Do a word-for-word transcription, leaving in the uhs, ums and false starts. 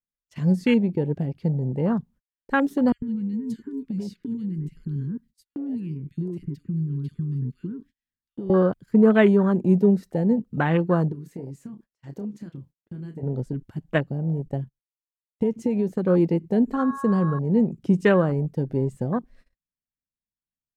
장수의 비결을 밝혔는데요. 탐슨 할머니는 천구백십오 년에 태어나 이십 명의 묘 대통령을 경험했고요. 또 그녀가 이용한 이동수단은 말과 노새에서 자동차로 변화되는 것을 봤다고 합니다. 대체 교사로 일했던 탐슨 할머니는 기자와의 인터뷰에서